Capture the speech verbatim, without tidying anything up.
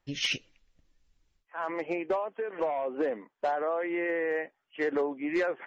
هیچی. تمهیدات لازم برای جلوگیری از